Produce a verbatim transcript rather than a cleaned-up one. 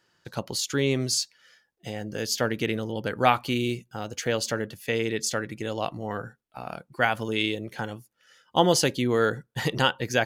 a couple streams, and it started getting a little bit rocky. Uh, the trail started to fade. It started to get a lot more uh, gravelly and kind of almost like you were not exactly